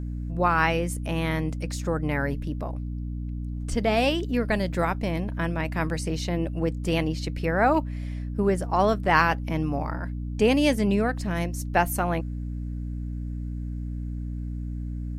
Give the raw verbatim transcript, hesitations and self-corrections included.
wise, and extraordinary people. Today, you're going to drop in on my conversation with Dani Shapiro, who is all of that and more. Dani is a New York Times bestselling